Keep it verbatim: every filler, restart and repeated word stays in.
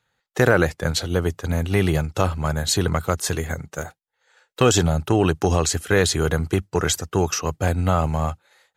Terälehtensä levittäneen liljan tahmainen silmä katseli häntä. Toisinaan tuuli puhalsi freesioiden pippurista tuoksua päin naamaa